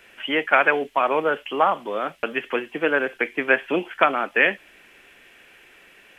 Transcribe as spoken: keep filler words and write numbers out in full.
Fiecare o parolă slabă, dispozitivele respective sunt scanate